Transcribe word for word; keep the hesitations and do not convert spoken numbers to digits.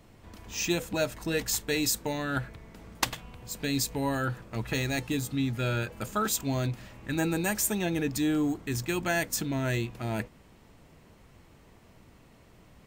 Shift left click, space bar, space bar. Okay, that gives me the, the first one. And then the next thing I'm going to do is go back to my uh,